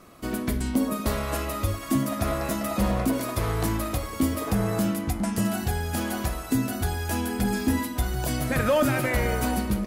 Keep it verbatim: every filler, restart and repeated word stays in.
Perdóname.